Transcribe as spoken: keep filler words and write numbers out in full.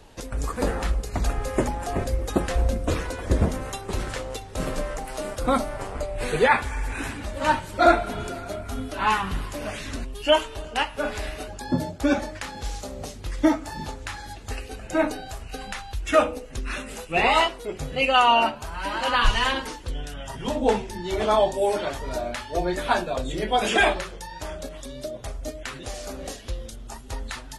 你快点！哼，姐姐，来，啊，吃，来，哼，哼，哼，吃。喂，那个在哪呢？如果你们拿我菠萝夹出来，我没看到，你没放在上面。